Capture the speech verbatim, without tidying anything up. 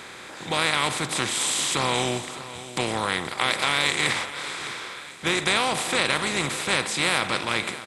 My outfits are so boring. I, I, they, they all fit. Everything fits, yeah, but like,